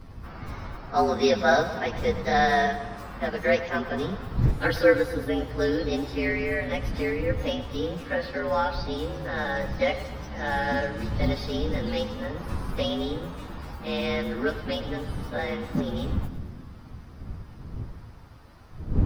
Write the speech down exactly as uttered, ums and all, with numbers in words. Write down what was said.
All of the above. I could uh, have a great company. Our services include interior and exterior painting, pressure washing, uh, deck uh, refinishing and maintenance, staining, and roof maintenance and cleaning.